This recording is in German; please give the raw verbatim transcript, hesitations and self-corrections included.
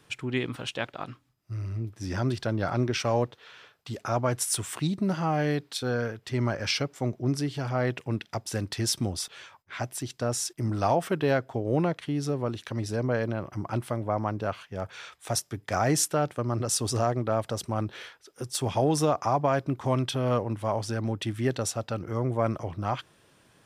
Studie eben verstärkt an. Sie haben sich dann ja angeschaut, die Arbeitszufriedenheit, äh, Thema Erschöpfung, Unsicherheit und Absentismus. Hat sich das im Laufe der Corona-Krise, weil ich kann mich selber erinnern, am Anfang war man ja, ja fast begeistert, wenn man das so sagen darf, dass man zu Hause arbeiten konnte und war auch sehr motiviert. Das hat dann irgendwann auch nach